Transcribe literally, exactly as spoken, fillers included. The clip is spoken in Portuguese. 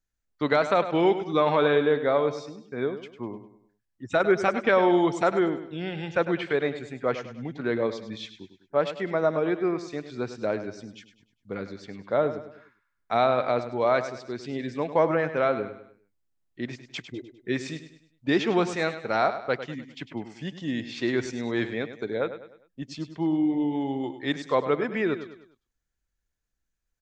Tu gasta pouco, tu dá um rolê legal assim, entendeu? Tipo. E sabe, sabe o que é o. Sabe, o- uhum, sabe o diferente, assim, que eu acho muito legal sobre isso, tipo. Eu acho que mas na maioria dos centros das cidades, assim, tipo, Brasil, assim, no caso, a- as boates, essas coisas assim, eles não cobram a entrada. Eles, tipo, eles se deixam você entrar pra que, tipo, fique cheio, assim, o evento, tá ligado? E, tipo, eles cobram a bebida.